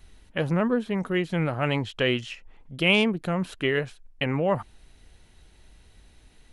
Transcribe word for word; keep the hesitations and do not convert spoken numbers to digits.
As numbers increase in the hunting stage, game becomes scarce and more